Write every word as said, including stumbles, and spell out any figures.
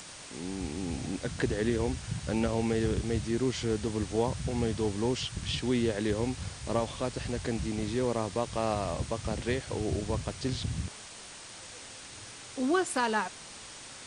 نأكد عليهم انهم ما يديروش دوبل فوا وما يدوبلوش شويه عليهم، راه واخا حنا كندينيجيو راه باقا باقا الريح وباقا الثلج. وصل